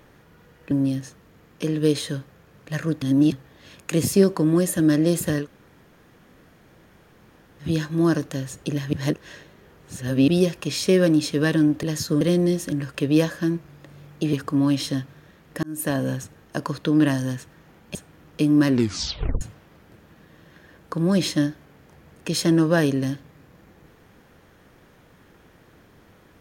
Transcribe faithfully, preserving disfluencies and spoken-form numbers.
El vello, la rutina mía, creció como esa maleza de vías muertas y las vías que llevan y llevaron las trenes en los que viajan y ves como ella, cansadas, acostumbradas, en maleza. Como ella, que ya no baila,